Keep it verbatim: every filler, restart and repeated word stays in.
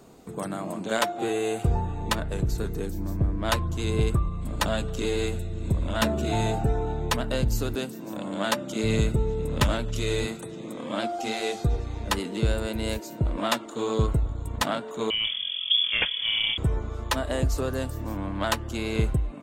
Kwana wangapi, ma exotic mama maki, maki, maki, ma exotic maki, maki, maki. Did you have any ex mako, mako? My exotic mama maki.